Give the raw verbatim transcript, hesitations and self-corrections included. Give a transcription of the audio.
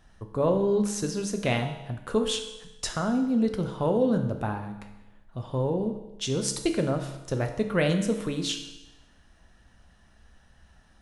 For gold, scissors again and cut a tiny little hole in the bag. A hole just big enough to let the grains of wheat